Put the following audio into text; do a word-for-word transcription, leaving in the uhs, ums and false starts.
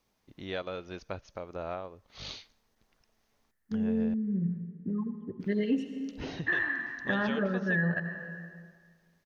E ela às vezes participava da aula. É, Hum, nossa, gente, eu Mas de onde adoro você, ela.